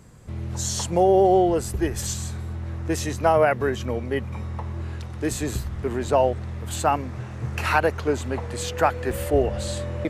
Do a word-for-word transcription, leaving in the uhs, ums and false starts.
Small as this, this is no Aboriginal midden. This is the result of some cataclysmic destructive force.